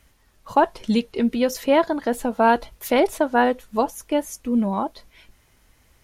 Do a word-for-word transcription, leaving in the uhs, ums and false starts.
Rott liegt im Biosphärenreservat Pfälzerwald-Vosges du Nord.